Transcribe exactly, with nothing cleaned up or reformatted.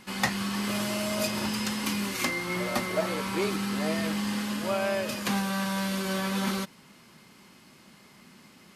Play the beat, man. What?